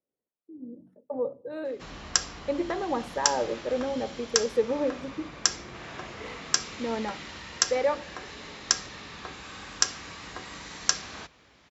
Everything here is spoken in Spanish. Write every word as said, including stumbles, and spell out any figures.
Como, uy, invítame a WhatsApp, pero no una pizza de cebolla. No, no. Pero